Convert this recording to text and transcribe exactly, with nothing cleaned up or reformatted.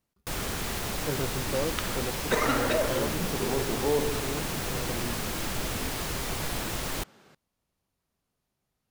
El resultado fue la